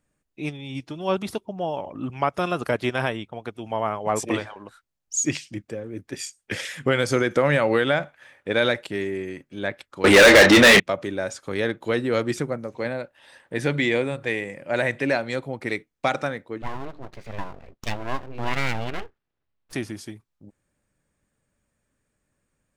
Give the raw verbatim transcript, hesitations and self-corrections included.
Y, y tú no has visto cómo matan las gallinas ahí, como que tu mamá o algo, por Sí, ejemplo. sí, literalmente. Sí. Bueno, sobre todo mi abuela era la que la que cogía la gallina y papi las cogía el cuello. ¿Has visto cuando cogen a- esos videos donde a la gente le da miedo como que le partan el cuello? Ya uno como que se lo, ya uno no era ahora. Sí, sí, sí.